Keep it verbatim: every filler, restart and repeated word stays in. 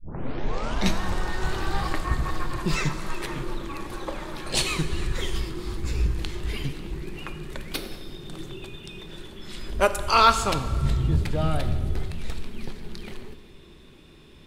That's awesome. Just died.